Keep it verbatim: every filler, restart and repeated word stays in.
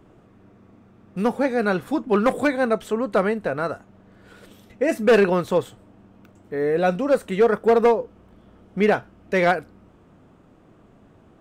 No juegan al fútbol, no juegan absolutamente a nada. Es vergonzoso. Eh, el Honduras que yo recuerdo, mira, te,